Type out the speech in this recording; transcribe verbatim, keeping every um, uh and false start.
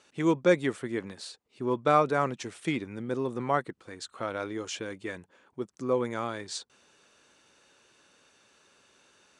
He will beg your forgiveness. He will bow down at your feet in the middle of the marketplace, cried Alyosha again, with glowing eyes.